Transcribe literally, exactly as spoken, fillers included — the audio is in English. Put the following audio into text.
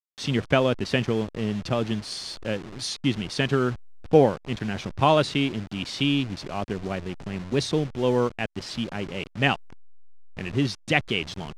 senior fellow at the Central Intelligence, uh, excuse me, Center for International Policy in D C He's the author of widely acclaimed Whistleblower at the C I A. Mel, and in his decades-long